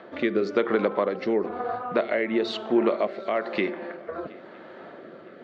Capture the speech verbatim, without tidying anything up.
کې د زده کړې لپاره جوړ د آیډیا سکول اف آرټ کې